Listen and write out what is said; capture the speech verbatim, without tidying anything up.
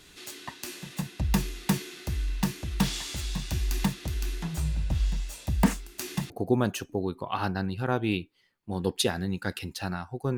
그거만 쭉 보고 있고 아 나는 혈압이 뭐 높지 않으니까 괜찮아 혹은